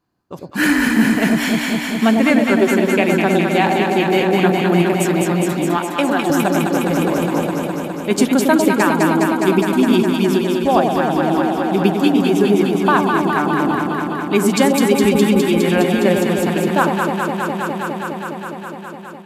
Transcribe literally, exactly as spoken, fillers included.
Mantenere il proprio self-care in famiglia richiede una comunicazione continua e un aggiustamento periodico. Le circostanze cambiano, gli obiettivi e i bisogni tuoi cambiano, gli obiettivi e i bisogni del partner cambiano, le esigenze dei tuoi genitori relative alle responsabilità.